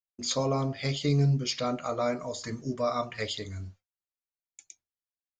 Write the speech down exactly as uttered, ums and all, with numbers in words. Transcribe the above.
Zollern-Hechingen bestand allein aus dem Oberamt Hechingen.